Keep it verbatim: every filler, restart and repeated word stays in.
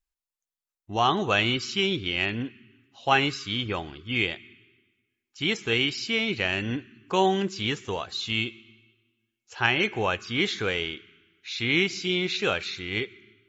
王闻先言，欢喜踊跃，即随先人供给所需，采果汲水，实心摄食，